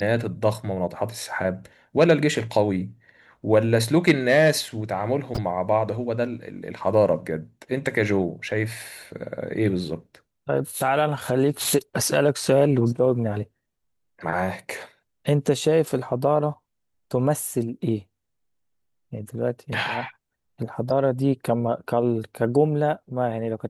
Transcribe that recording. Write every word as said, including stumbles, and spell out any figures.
الكائنات الضخمة وناطحات السحاب، ولا الجيش القوي، ولا سلوك الناس وتعاملهم مع بعض؟ هو ده ال- ال- الحضارة بجد. انت كجو شايف آه، ايه بالظبط؟ طيب تعالى انا خليك س- اسالك سؤال وتجاوبني عليه. معاك. انت شايف الحضاره تمثل ايه؟ يعني دلوقتي انت الحضاره دي كم... كال- كجمله، ما يعني لو